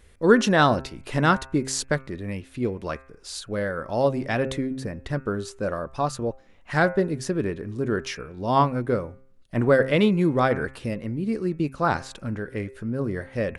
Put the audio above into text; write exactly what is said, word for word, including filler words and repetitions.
Originality cannot be expected in a field like this, where all the attitudes and tempers that are possible have been exhibited in literature long ago, and where any new writer can immediately be classed under a familiar head.